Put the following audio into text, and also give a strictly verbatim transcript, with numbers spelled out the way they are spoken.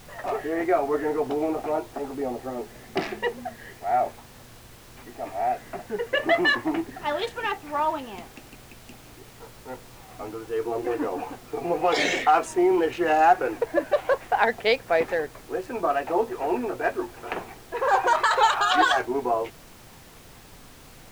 Oh, here you go. We're going to go blue in the front. Pink will be on the front. Wow. You become hot. At least we're not throwing it. Under the table, I'm going to go. I've seen this shit happen. Our cake fights are... Listen, bud, I told you, only in the bedroom. You had blue balls.